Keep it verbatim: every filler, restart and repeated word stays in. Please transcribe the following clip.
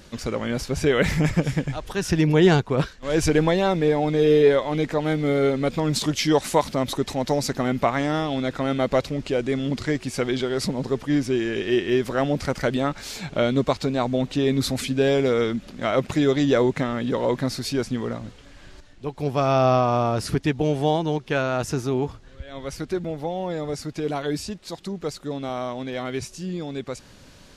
Donc ça devrait bien se passer, ouais. Après, c'est les moyens, quoi. Ouais, c'est les moyens, mais on est, on est quand même euh, maintenant une structure forte, hein, parce que trente ans, c'est quand même pas rien. On a quand même un patron qui a démontré qu'il savait gérer son entreprise et, et, et vraiment très très bien. Euh, nos partenaires banquiers nous sont fidèles. Euh, a priori, il y a aucun, il y aura aucun souci à ce niveau-là. Ouais. Donc on va souhaiter bon vent donc à Sazao. Ouais, on va souhaiter bon vent et on va souhaiter la réussite surtout parce qu'on a, on est investi, on est pas